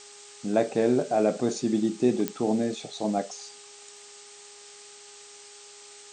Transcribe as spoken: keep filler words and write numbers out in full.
laquelle a la possibilité de tourner sur son axe.